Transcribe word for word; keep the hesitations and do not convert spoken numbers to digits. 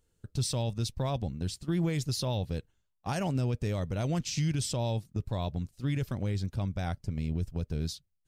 to solve this problem. There's three ways to solve it. I don't know what they are, but I want you to solve the problem three different ways and come back to me with what those